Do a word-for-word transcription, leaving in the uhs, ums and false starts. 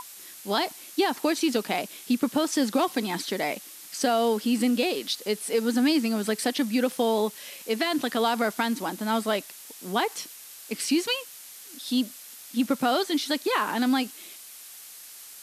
What? Yeah, of course he's okay. He proposed to his girlfriend yesterday. So he's engaged. It's It was amazing. It was like such a beautiful event. Like a lot of our friends went. And I was like, what? Excuse me? He he proposed? And she's like, yeah. And I'm like,